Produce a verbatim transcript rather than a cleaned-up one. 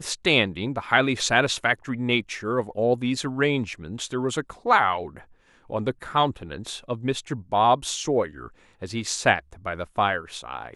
Notwithstanding the highly satisfactory nature of all these arrangements, there was a cloud on the countenance of Mister Bob Sawyer as he sat by the fireside.